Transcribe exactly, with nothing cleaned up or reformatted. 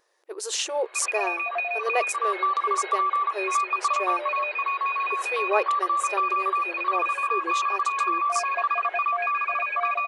It was a short scare, and the next moment he was again composed in his chair, with three white men standing over him in rather foolish attitudes.